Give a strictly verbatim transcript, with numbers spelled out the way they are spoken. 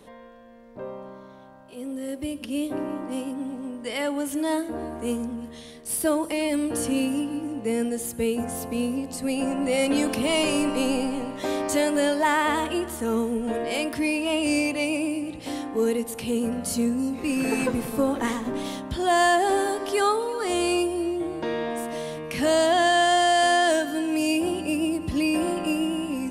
In the beginning, there was nothing, so empty, then the space between. Then you came in, turned the lights on, and created what it came to be. Before I pluck your wings, cover me, please.